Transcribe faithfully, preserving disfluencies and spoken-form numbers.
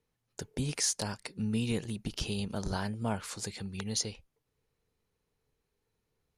The bake stack immediately became a landmark for the community.